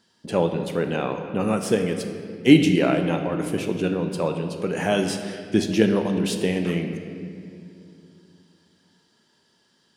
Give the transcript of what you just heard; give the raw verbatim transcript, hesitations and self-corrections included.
intelligence right now. Now, I'm not saying it's A G I, not artificial general intelligence, but it has this general understanding